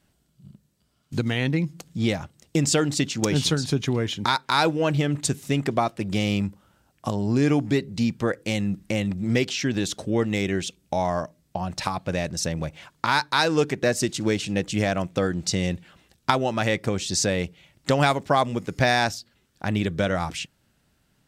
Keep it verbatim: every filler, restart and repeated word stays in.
Demanding? Yeah, in certain situations. In certain situations. I, I want him to think about the game a little bit deeper and and make sure that his coordinators are on top of that in the same way. I, I look at that situation that you had on third and ten. I want my head coach to say, don't have a problem with the pass. I need a better option.